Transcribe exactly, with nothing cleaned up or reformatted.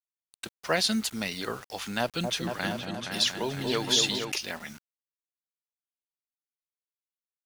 The present mayor of Nabanturan is Romeo C. Clarin.